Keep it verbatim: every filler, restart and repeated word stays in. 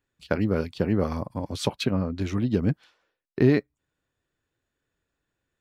qui arrive à, qui arrive à, à sortir un- des jolis gamets. Et